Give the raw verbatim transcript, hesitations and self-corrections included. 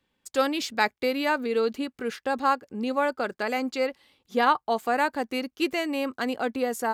Astonish bacteria विरोधी पृष्ठभाग निवळ करतल्यांचेर ह्या ऑफरा खातीर कितें नेम आनी अटी आसा ?